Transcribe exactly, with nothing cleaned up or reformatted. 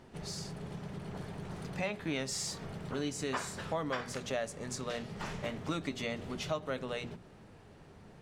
The pancreas releases hormones such as insulin and glucagon, which help regulate